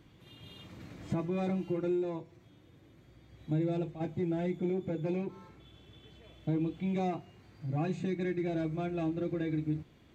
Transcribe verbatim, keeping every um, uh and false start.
సబ్బవరం కూడల్లో మరి వాళ్ళ పార్టీ నాయకులు పెద్దలు మరి ముఖ్యంగా రాజశేఖర రెడ్డి గారి అభిమానులు అందరూ కూడా ఇక్కడికి